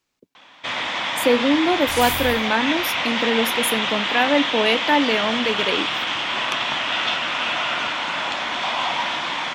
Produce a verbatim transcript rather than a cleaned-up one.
Segundo de cuatro hermanos, entre los que se encontraba el poeta León de Greiff.